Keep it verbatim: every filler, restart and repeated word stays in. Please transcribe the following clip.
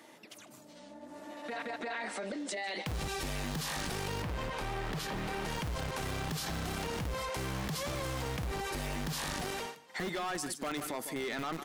Back, back, back from the dead. Hey guys, it's Bunny Fluff here, and I'm